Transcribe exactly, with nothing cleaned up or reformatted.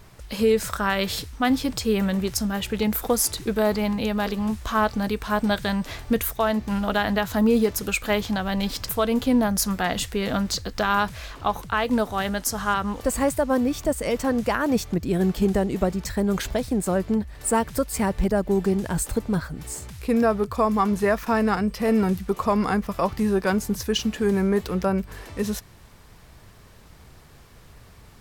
hilfreich, manche Themen, wie zum Beispiel den Frust über den ehemaligen Partner, die Partnerin mit Freunden oder in der Familie zu besprechen, aber nicht vor den Kindern zum Beispiel und da auch eigene Räume zu haben. Das heißt aber nicht, dass Eltern gar nicht mit ihren Kindern über die Trennung sprechen sollten, sagt Sozialpädagogin Astrid Machens. Kinder bekommen, haben sehr feine Antennen und die bekommen einfach auch diese ganzen Zwischentöne mit und dann ist es